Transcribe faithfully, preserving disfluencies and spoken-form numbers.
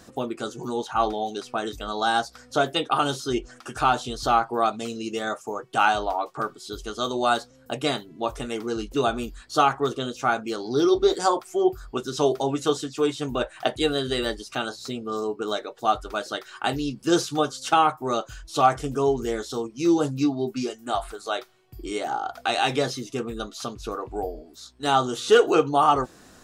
point because who knows how long this fight is going to last. So I think, honestly, Kakashi and Sakura are mainly there for dialogue purposes, because otherwise, again, what can they really do? I mean, Sakura's going to try and be a little bit helpful with this whole Obito situation, but at the end of the day, that just kind of seemed a little bit like a plot device. Like, I need this much chakra so I can go there, so you and you will be enough. It's like, yeah, I, I guess he's giving them some sort of roles. Now, the shit with Madara